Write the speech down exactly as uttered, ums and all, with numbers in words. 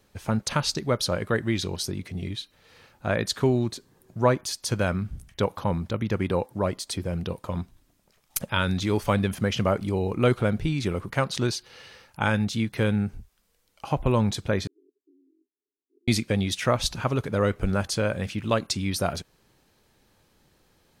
a fantastic website, a great resource that you can use. Uh, it's called write to them dot com, w w w dot write to them dot com. And you'll find information about your local M Ps, your local councillors, and you can hop along to places. Music Venues Trust, have a look at their open letter, and if you'd like to use that as